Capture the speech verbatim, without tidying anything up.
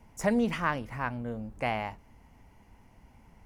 ฉันมีทางอีกทางหนึ่งแก